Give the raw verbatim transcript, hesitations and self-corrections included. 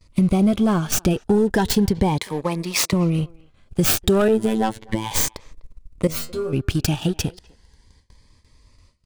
And then at last they all got into bed for Wendy's story, the story they loved best, the story Peter hated.